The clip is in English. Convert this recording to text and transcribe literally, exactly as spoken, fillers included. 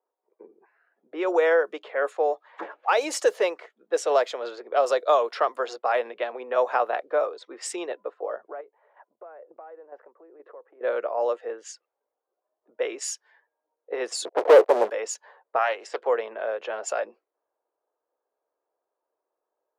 be aware, be careful. I used to think this election was, I was like, oh, Trump versus Biden again. We know how that goes. We've seen it before, right? But Biden has completely torpedoed all of his base, his support from the base, by supporting a genocide.